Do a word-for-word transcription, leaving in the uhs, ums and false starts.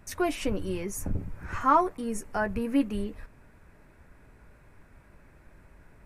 Next question is, how is a D V D